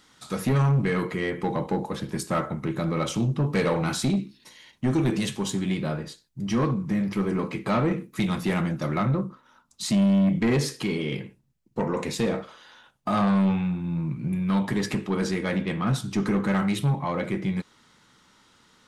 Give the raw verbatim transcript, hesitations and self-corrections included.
situación, veo que poco a poco se te está complicando el asunto, pero aún así, yo creo que tienes posibilidades. Yo, dentro de lo que cabe, financieramente hablando, si ves que, por lo que sea, um, no crees que puedas llegar y demás, yo creo que ahora mismo, ahora que tienes